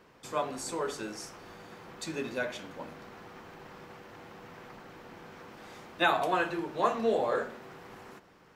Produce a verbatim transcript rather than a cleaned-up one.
from the sources to the detection point. Now, I want to do one more